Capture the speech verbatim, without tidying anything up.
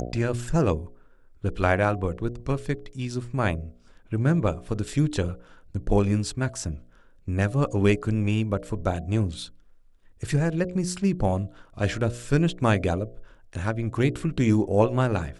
"Dear fellow," replied Albert with perfect ease of mind, "remember for the future Napoleon's maxim, 'Never awaken me but for bad news.' If you had let me sleep on, I should have finished my gallop and have been grateful to you all my life.